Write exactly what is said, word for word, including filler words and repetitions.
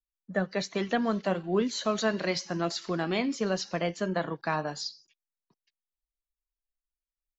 Del castell de Montargull sols en resten els fonaments i les parets enderrocades.